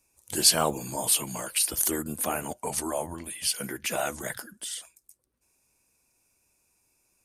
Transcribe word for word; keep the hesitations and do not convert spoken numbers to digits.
This album also marks the third and final overall release under Jive Records.